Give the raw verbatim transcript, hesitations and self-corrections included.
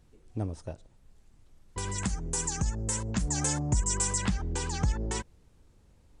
नमस्कार।